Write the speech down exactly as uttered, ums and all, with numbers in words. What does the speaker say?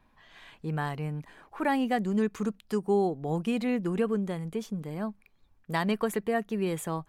이 말은 호랑이가 눈을 부릅뜨고 먹이를 노려본다는 뜻인데요. 남의 것을 빼앗기 위해서